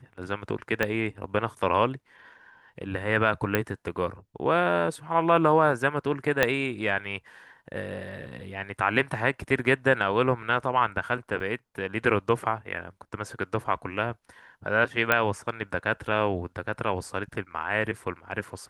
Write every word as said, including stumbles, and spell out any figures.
يعني زي ما تقول كده ايه، ربنا اختارها لي، اللي هي بقى كلية التجارة. وسبحان الله اللي هو زي ما تقول كده ايه يعني، آه يعني اتعلمت حاجات كتير جدا. اولهم ان انا طبعا دخلت بقيت ليدر الدفعة، يعني كنت ماسك الدفعة كلها. فده شيء بقى وصلني بدكاترة، والدكاترة وصلت لي المعارف، والمعارف وصلت